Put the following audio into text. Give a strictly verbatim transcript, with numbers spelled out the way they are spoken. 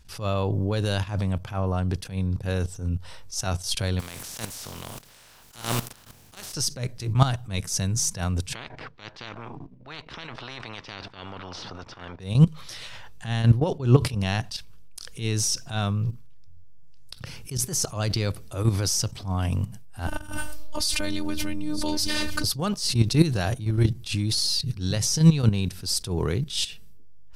for whether having a power line between Perth and South Australia makes sense or not. Um, I suspect it might make sense down the track, but um, we're kind of leaving it out of our models for the time being. And what we're looking at is um, is this idea of oversupplying uh, Australia with renewables. Because once you do that, you reduce, lessen your need for storage,